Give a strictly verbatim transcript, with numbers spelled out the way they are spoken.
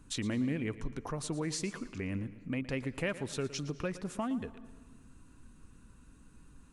She may merely have put the cross away secretly, and it may take a careful search of the place to find it.